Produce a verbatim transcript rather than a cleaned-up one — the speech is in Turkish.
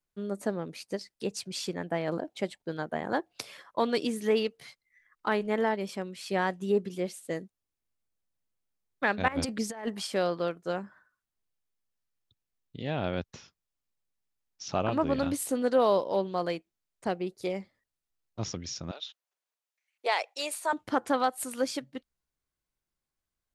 anlatamamıştır. Geçmişine dayalı, çocukluğuna dayalı. Onu izleyip ay neler yaşamış ya diyebilirsin. Yani bence Evet. güzel bir şey olurdu. Ya evet. Ama Sarardı bunun bir ya. sınırı ol- olmalı tabii ki. Nasıl bir sınır? Ya insan patavatsızlaşıp